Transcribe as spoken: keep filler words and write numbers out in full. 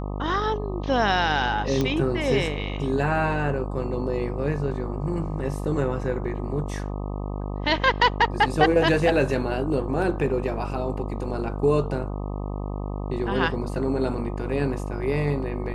¡Anda! Entonces, ¡Fide! claro, cuando me dijo eso, yo, "Mm, esto me va a servir mucho". Pues eso, obvio, yo hacía las llamadas normal, pero ya bajaba un poquito más la cuota. Y yo, bueno, Ajá. como esta no me la monitorean, está bien. eh, me